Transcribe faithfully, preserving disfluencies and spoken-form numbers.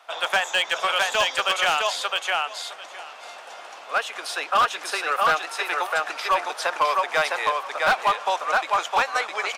And defending to put a stop to the chance. To the chance. Well, as you can see, Argentina have found it difficult to control the tempo of the game here. That won't bother them because when they win it,